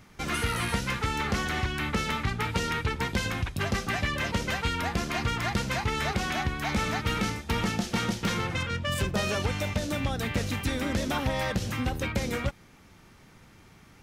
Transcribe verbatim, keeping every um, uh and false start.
Sometimes I wake up in the morning, catch you tune in my head, nothing can